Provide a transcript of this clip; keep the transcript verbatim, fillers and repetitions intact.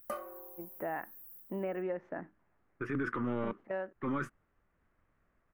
Está nerviosa. ¿Te sientes como, como es,